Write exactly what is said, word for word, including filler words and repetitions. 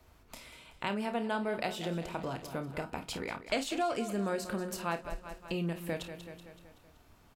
And we have a number of estrogen metabolites from gut bacteria. Estradiol is the most common type in fertility.